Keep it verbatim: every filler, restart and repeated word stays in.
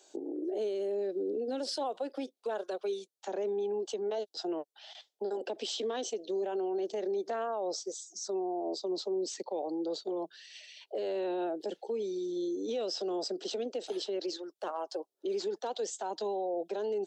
E, non lo so, poi qui guarda, quei tre minuti e mezzo sono, non capisci mai se durano un'eternità o se sono, sono solo un secondo, solo, eh, per cui io sono semplicemente felice del risultato. Il risultato è stato grande